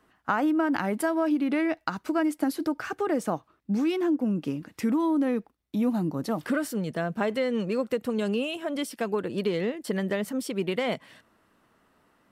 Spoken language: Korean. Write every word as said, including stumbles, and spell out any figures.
아이만 알자와히리를 아프가니스탄 수도 카불에서 무인 항공기, 드론을 이용한 거죠? 그렇습니다. 바이든 미국 대통령이 현지 시각으로 일 일, 지난달 삼십일 일에